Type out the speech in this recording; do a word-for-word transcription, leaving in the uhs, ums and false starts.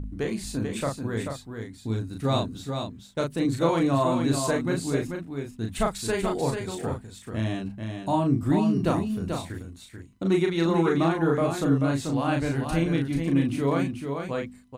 bass and Chuck Riggs with the drums. drums. Got things going on this segment with the Chuck Sagal Orchestra and On Green Dolphin Street. Let me give you a little reminder about some nice live entertainment you can enjoy, like